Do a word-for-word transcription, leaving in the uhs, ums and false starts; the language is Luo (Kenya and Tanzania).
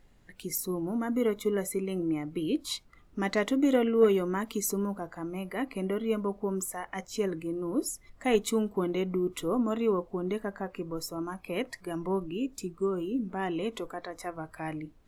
Kisumu mabiro chulo siling mia abich. Matatu biro luwo yo ma Kisumu Kakamega kendo riembo kuom saa achiel gi nus ka ichung' kuonde duto moriwo kuonde kaka Kiboswa Market, Gambogi, Tigoi, Mbale to kata Chavakali.